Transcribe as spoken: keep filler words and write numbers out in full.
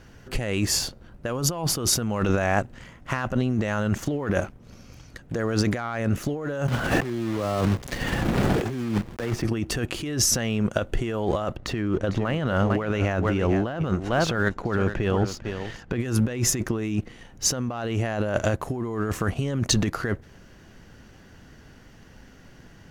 case that was also similar to that happening down in Florida. There was a guy in Florida who um, who basically took his same appeal up to Atlanta, where they had the eleventh Circuit Court of Appeals, because basically somebody had a, a court order for him to decrypt